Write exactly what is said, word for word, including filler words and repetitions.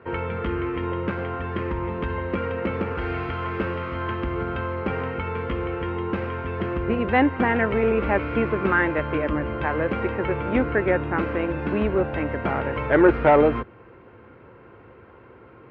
The event planner really has peace of mind at the Emirates Palace, because if you forget something, we will think about it. Emirates Palace.